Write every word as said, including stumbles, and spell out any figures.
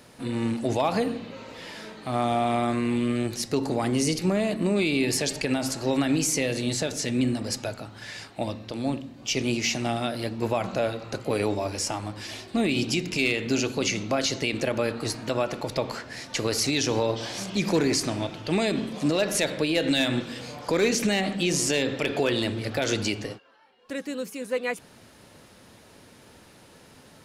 Уваги, спілкування з дітьми, ну і все ж таки нас головна місія з ЮНІСЕФ – це мінна безпека. От, тому Чернігівщина якби варта такої уваги саме. Ну і дітки дуже хочуть бачити, їм треба якось давати ковток чогось свіжого і корисного. Тобто ми в лекціях поєднуємо корисне із прикольним, як кажуть діти. Третину всіх занять